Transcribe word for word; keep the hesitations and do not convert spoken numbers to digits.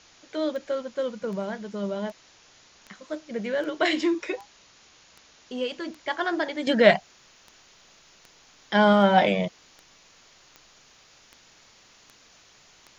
Betul betul betul betul banget betul banget. Aku kok tiba-tiba lupa juga. Iya itu Kakak nonton itu juga? Oh, iya.